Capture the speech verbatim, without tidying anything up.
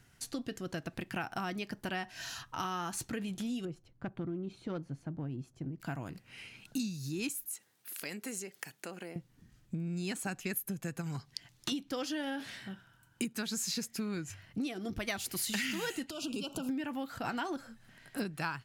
Ступит вот эта прекра... а, некоторая а, справедливость, которую несет за собой истинный король. И есть фэнтези, которые не соответствуют этому. И тоже... И тоже существуют. Не, ну понятно, что существует, и тоже где-то в мировых аналах. Да.